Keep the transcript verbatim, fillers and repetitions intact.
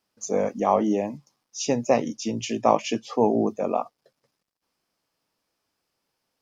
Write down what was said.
则谣言现在已经知道是错误的了。